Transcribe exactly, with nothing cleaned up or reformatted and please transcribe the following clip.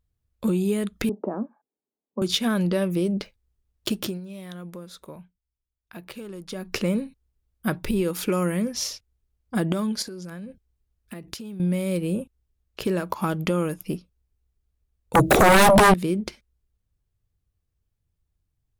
Oyet Peter, Ochan David ki Kinyera Bosco, Akelo Jacklyn, Apio Florence, Adong Susan, Atim Mary ki Lakot Dorothy, Okoa David,